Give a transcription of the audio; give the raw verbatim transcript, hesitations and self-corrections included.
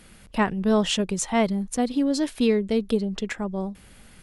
Captain Bill shook his head and said he was afeard they'd get into trouble.